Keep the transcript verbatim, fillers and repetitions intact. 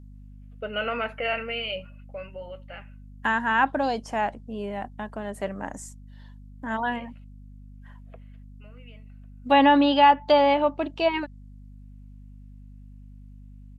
pues no nomás quedarme con Bogotá. Ajá, aprovechar y a, a conocer más. Ah, bueno. Muy bien. Bueno, amiga, te dejo porque